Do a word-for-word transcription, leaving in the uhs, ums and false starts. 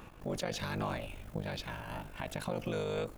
พูดช้าๆหน่อยพูดช้าๆหายใจเข้าลึก